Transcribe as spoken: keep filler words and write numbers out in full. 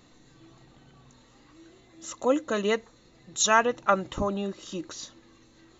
сколько лет jared anthony хигис